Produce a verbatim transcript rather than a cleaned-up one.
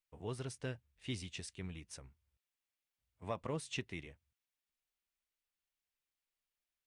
возраста физическим лицам. Вопрос четыре.